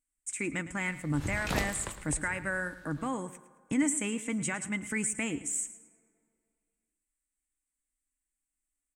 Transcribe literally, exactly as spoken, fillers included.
treatment plan from a therapist, prescriber, or both in a safe and judgment-free space.